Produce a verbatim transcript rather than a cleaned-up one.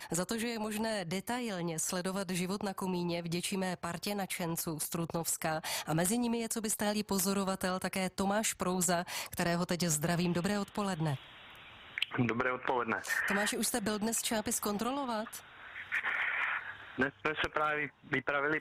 Za to, že je možné detailně sledovat život na komíně, vděčíme partě nadšenců z Trutnovska a mezi nimi je co by stálý pozorovatel také Tomáš Prouza, kterého teď zdravím. Dobré odpoledne. Dobré odpoledne. Tomáši, už jste byl dnes čápy zkontrolovat? Dnes jsme se právě vypravili